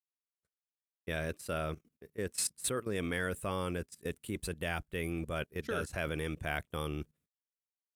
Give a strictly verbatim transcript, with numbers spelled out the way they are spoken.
Yeah, it's uh, it's certainly a marathon. It's it keeps adapting, but it sure. does have an impact on